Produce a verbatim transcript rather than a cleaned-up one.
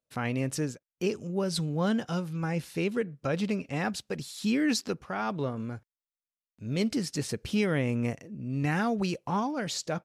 finances. It was one of my favorite budgeting apps, but here's the problem. Mint is disappearing. Now we all are stuck